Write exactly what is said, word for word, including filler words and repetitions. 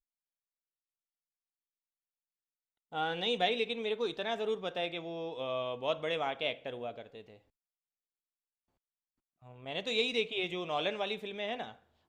आ, नहीं भाई, लेकिन मेरे को इतना ज़रूर पता है कि वो आ, बहुत बड़े वहाँ के एक्टर हुआ करते थे। हाँ, मैंने तो यही देखी है जो नॉलन वाली फिल्में हैं ना,